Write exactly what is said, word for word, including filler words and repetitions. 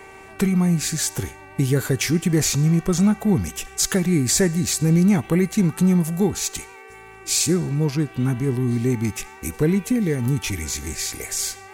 Три мои сестры, и я хочу тебя с ними познакомить. Скорей садись на меня, полетим к ним в гости». Сел мужик на белую лебедь, и полетели они через весь лес.